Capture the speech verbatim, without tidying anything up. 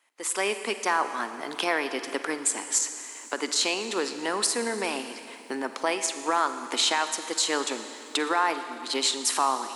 The slave picked out one and carried it to the princess. But the change was no sooner made than the place rung with the shouts of the children, deriding the magician's folly.